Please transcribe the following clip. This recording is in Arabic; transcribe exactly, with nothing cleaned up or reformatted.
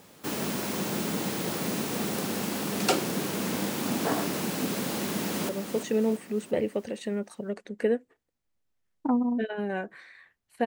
ما باخدش منهم فلوس بقى لي فترة عشان أنا اتخرّجت وكده. آه. ف